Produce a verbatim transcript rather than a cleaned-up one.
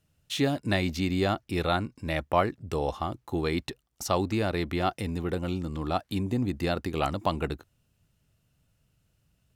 Russia, Nigeria, Iran, Nepal, Doha, Kuwait, Saudi Arabia എന്നിവിടങ്ങളിൽ നിന്നുള്ള Indian വിദ്യാർത്ഥികളാണ് പങ്കെടുക്കുക.